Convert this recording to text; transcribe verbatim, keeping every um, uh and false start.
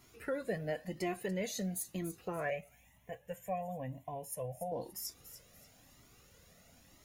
proven that the definitions imply that the following also holds.